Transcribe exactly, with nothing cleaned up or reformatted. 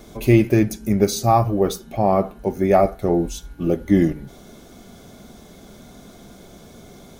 Located in the southwest part of the atoll's lagoon.